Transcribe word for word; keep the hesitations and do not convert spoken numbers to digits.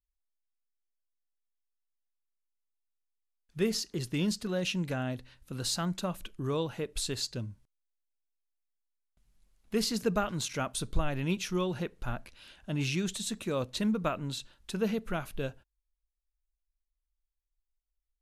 This is the installation guide for the Santoft roll hip system. This is the batten strap supplied in each roll hip pack and is used to secure timber battens to the hip rafter